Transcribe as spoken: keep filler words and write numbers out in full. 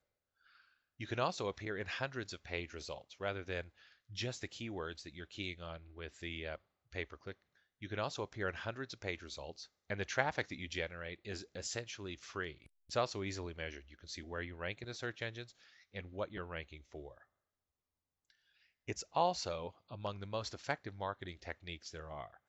You can also appear in hundreds of page results rather than just the keywords that you're keying on with the uh, pay-per-click. You can also appear in hundreds of page results, and the traffic that you generate is essentially free. It's also easily measured. You can see where you rank in the search engines and what you're ranking for. It's also among the most effective marketing techniques there are.